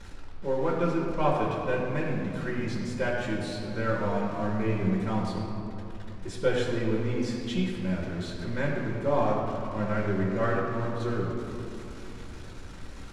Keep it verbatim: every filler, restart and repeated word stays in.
Or what does it profit that many decrees and statutes thereon are made in the council, especially when these chief matters commanded of God are neither regarded nor observed?